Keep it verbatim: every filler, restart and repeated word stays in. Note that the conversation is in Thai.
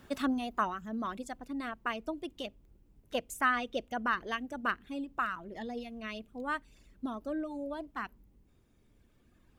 จะทำไงต่อคะหมอที่จะพัฒนาไปต้องไปเก็บเก็บทรายเก็บกระบะล้างกระบะให้หรือเปล่าหรืออะไรยังไงเพราะว่าหมอก็รู้ว่าแบบ